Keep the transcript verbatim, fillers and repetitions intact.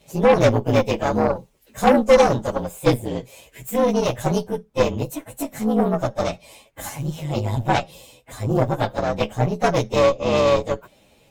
昨日ね、僕ね、てかもう、カウントダウンとかもせず、普通にね、カニ食って、めちゃくちゃカニがうまかったね。カニがやばい。カニやばかったな。で、カニ食べて、えーと、